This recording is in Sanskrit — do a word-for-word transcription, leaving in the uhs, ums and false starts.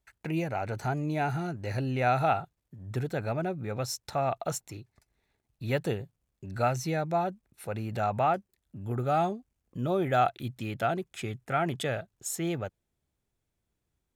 राष्ट्रियराजधान्याः देहल्याः द्रुतगमनव्यवस्था अस्ति, यत् गाज़ियाबाद्, फ़रीदाबाद्, गुड़गाँव्, नोएडा इत्येतानि क्षेत्राणि च सेवते।